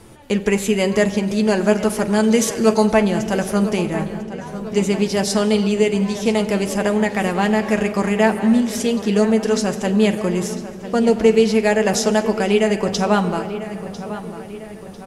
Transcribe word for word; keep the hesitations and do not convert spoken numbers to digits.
El presidente argentino Alberto Fernández lo acompañó hasta la frontera. Desde Villazón, el líder indígena encabezará una caravana que recorrerá mil cien kilómetros hasta el miércoles, cuando prevé llegar a la zona cocalera de Cochabamba.